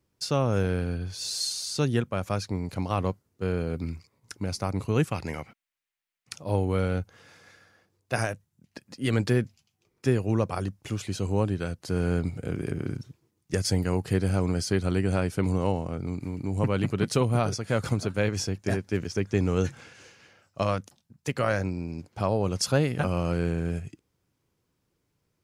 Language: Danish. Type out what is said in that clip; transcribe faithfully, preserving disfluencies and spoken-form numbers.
så, øh, så hjælper jeg faktisk en kammerat op øh, med at starte en krydderiforretning op. Og øh, der, jamen det, det ruller bare lige pludselig så hurtigt, at øh, øh, jeg tænker, okay, det her universitet har ligget her i fem hundrede år, og nu, nu, nu hopper jeg lige på det tog her, og så kan jeg komme tilbage, hvis ikke det, det, hvis ikke det er noget. Og det gør jeg en par år eller tre, ja. og øh,